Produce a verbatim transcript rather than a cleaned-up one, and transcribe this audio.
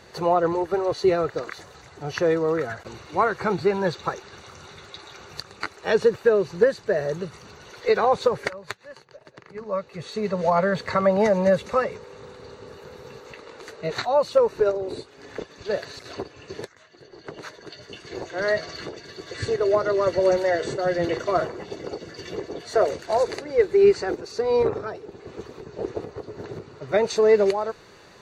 Some water moving, we'll see how it goes. I'll show you where we are. Water comes in this pipe. As it fills this bed, it also fills this bed. If you look, you see the water's coming in this pipe. It also fills this. Alright, you see the water level in there starting to climb. So, all three of these have the same height. Eventually the water